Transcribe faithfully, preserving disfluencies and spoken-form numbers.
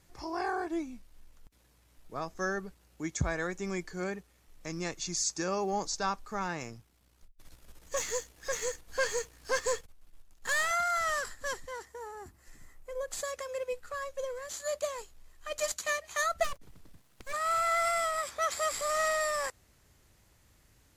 Polarity! Well, Ferb, we tried everything we could, and yet she still won't stop crying. It looks like I'm going to be crying for the rest of the day. I just can't help it.